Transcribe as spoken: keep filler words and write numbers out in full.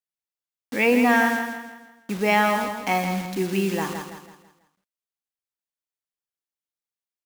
Reina, Ewell, and Dewilla.